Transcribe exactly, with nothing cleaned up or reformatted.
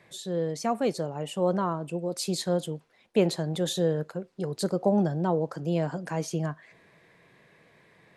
是消费者来说，那如果汽车主变成就是可有这个功能，那我肯定也很开心啊。